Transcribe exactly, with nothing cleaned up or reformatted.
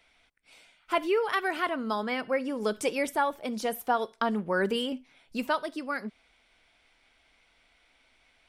Have you ever had a moment where you looked at yourself and just felt unworthy? You felt like you weren't